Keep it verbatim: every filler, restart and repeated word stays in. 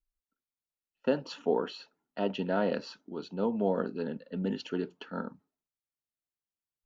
Thenceforth, Agenius was no more than an administrative term.